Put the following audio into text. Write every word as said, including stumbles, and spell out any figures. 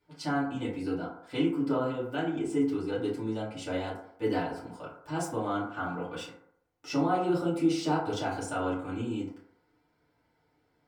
چند این اپیزودم خیلی کوتاهه ولی یه سری توضیحات بهتون میدم که شاید به دردتون بخوره. پس با من همراه باشید. شما اگه بخواید توی شب دوچرخه سواری کنید